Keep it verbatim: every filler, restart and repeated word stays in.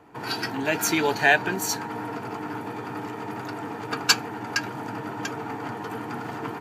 Let's see what happens.